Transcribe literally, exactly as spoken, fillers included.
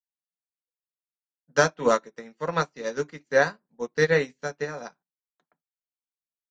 Datuak eta informazioa edukitzea boterea izatea da.